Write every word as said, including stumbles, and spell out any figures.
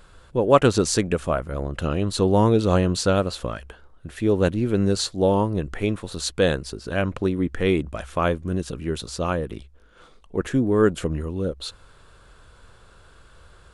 Well, what does it signify, Valentine, so long as I am satisfied, and feel that even this long and painful suspense is amply repaid by five minutes of your society, or two words from your lips?